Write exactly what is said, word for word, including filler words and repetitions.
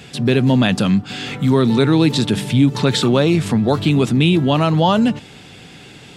It's a bit of momentum. You are literally just a few clicks away from working with me one-on-one